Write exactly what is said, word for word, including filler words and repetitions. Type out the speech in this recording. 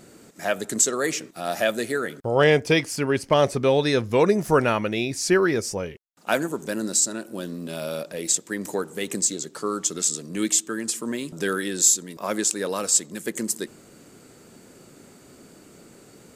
have the consideration, uh, have the hearing. Moran takes the responsibility of voting for a nominee seriously. I've never been in the Senate when uh, a Supreme Court vacancy has occurred, so this is a new experience for me. There is, I mean, obviously a lot of significance that